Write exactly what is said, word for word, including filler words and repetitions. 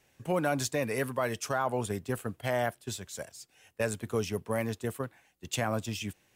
Important to understand that everybody travels a different path to success. That is because your brand is different. The challenges you